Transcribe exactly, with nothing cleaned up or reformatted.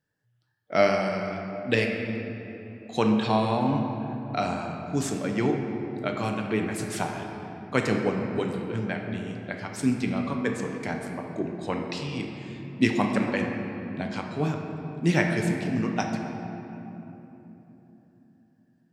เอ่อเด็กคนท้องเอ่อผู้สูงอายุแล้วก็นักเรียนนักศึกษาก็จะวนวนอยู่เรื่องแบบนี้นะครับซึ่งจริงแล้วก็เป็นสวัสดิการสำหรับกลุ่มคนที่มีความจำเป็นนะครับเพราะว่านี่แหละคือสิ่งที่มนุษย์อาจจะ